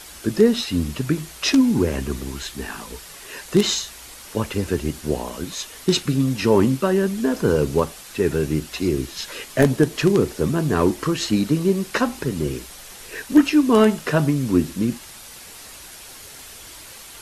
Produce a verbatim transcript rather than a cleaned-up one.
But there seemed to be two animals now. This, whatever it was, is being joined by another whatever it is, and the two of them are now proceeding in company. Would you mind coming with me,